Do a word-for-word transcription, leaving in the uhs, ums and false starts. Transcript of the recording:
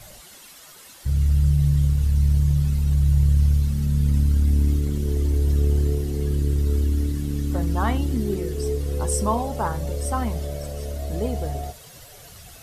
For nine years, a small band of scientists labored